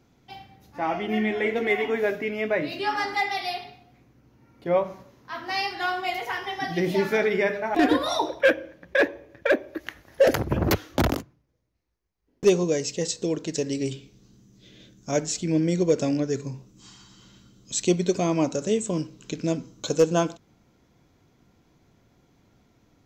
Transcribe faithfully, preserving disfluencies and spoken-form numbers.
चाबी नहीं मिल रही तो मेरी कोई गलती नहीं है भाई। वीडियो बंद कर पहले। क्यों? अपना ये ब्लॉग मेरे सामने मत दिखा। दिस इज रियल ना। देखो गाइस कैसे तोड़ के चली गई। आज इसकी मम्मी को बताऊंगा। देखो उसके भी तो काम आता था ये फ़ोन, कितना खतरनाक।